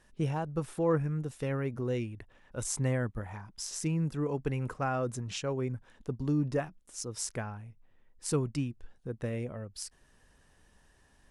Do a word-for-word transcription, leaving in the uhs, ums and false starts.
He had before him the fairy glade, a snare perhaps, seen through opening clouds and showing the blue depths of sky, so deep that they are obscure.